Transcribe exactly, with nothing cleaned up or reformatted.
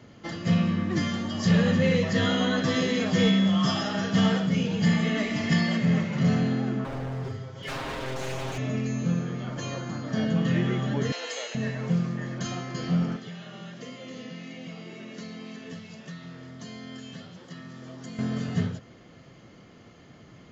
चले जाने के बाद आती है।